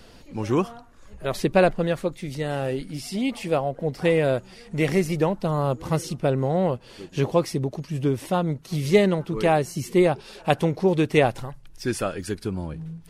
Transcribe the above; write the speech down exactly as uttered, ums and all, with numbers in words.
Bonjour. Alors c'est pas la première fois que tu viens ici, tu vas rencontrer euh, des résidentes hein, principalement. Je crois que c'est beaucoup plus de femmes qui viennent en tout oui. cas assister à, à ton cours de théâtre. Hein. C'est ça, exactement, oui.